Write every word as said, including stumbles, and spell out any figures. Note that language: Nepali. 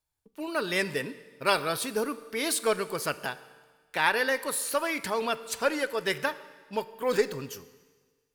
पूर्ण लेनदेन र रसिदहरू पेश गर्नुको सट्टा कार्यालयको सबै ठाउँमा छरिएको देख्दा म क्रोधित हुन्छु।